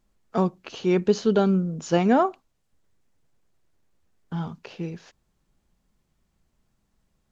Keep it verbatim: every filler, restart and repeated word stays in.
Okay, bist du dann Sänger? Ah, okay.